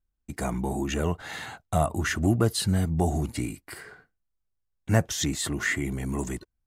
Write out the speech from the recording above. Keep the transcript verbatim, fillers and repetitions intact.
říkám bohužel, a už vůbec ne bohutík. Nepřísluší mi mluvit